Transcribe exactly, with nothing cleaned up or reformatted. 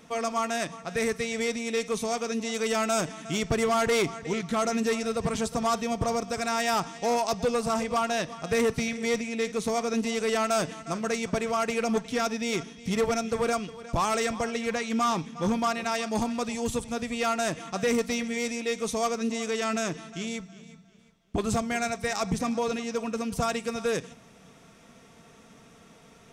ാണ് അദ്ദേഹത്തെ ഈ വേദിയിലേക്ക് സ്വാഗതം ചെയ്യുകയാണ്. ഈ പരിപാടി ഉദ്ഘാടനം ചെയ്യുന്നത് പ്രശസ്ത മാധ്യമ പ്രവർത്തകനായ ഒ അബ്ദുള്ള സാഹിബാണ്. അദ്ദേഹത്തെയും വേദിയിലേക്ക് സ്വാഗതം ചെയ്യുകയാണ്. നമ്മുടെ ഈ പരിപാടിയുടെ മുഖ്യാതിഥി തിരുവനന്തപുരം പാളയം പള്ളിയുടെ ഇമാം ബഹുമാന്യനായ മുഹമ്മദ് യൂസുഫ് നദിവിയാണ്. അദ്ദേഹത്തെയും വേദിയിലേക്ക് സ്വാഗതം ചെയ്യുകയാണ്. ഈ പൊതുസമ്മേളനത്തെ അഭിസംബോധന ചെയ്തുകൊണ്ട് സംസാരിക്കുന്നത്